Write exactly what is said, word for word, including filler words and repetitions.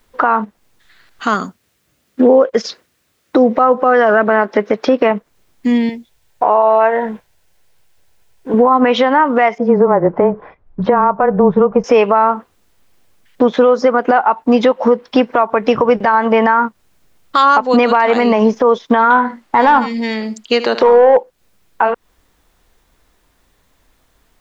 का हाँ। वो स्तूपा उपा ज्यादा बनाते थे, ठीक है। हम्म। और वो हमेशा ना वैसी चीजों में रहते थे जहां पर दूसरों की सेवा, दूसरों से मतलब अपनी जो खुद की प्रॉपर्टी को भी दान देना, हाँ वो अपने तो बारे था में ही। नहीं सोचना, है हम्म ना। हम्म हम्म, ये तो तो था। अगर